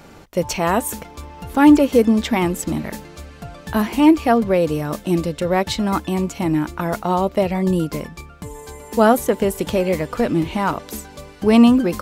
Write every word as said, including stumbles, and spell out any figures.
The task? Find a hidden transmitter. A handheld radio and a directional antenna are all that are needed. While sophisticated equipment helps, winning requires